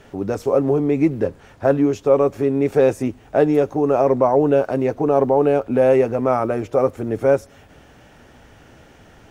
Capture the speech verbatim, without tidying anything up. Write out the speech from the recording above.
وده سؤال مهم جدا، هل يشترط في النفاس أن يكون أربعون أن يكون أربعون؟ لا يا جماعة، لا يشترط في النفاس